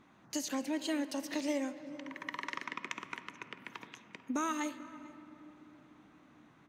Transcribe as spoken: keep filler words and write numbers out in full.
Subscribe to my channel. Talk to you later. Bye.